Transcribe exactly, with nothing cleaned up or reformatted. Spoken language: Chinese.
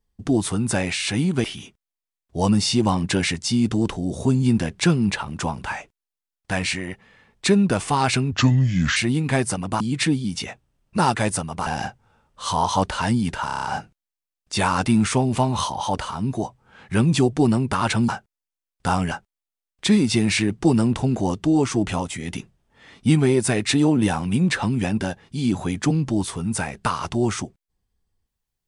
不存在谁为体。我们希望这是基督徒婚姻的正常状态，但是真的发生争议时应该怎么办？一致意见，那该怎么办？好好谈一谈。假定双方好好谈过，仍旧不能达成案，当然这件事不能通过多数票决定，因为在只有两名成员的议会中不存在大多数。